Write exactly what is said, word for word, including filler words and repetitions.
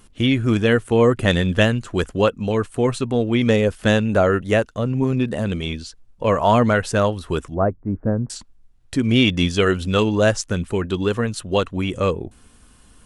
He who therefore can invent with what more forcible we may offend our yet unwounded enemies, or arm ourselves with like defense, to me deserves no less than for deliverance what we owe.